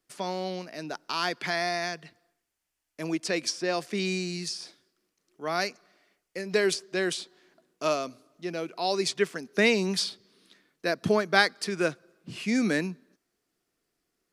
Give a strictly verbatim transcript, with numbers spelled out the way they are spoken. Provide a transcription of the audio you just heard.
phone and the iPad, and we take selfies, right? And there's, there's uh, you know, all these different things that point back to the human.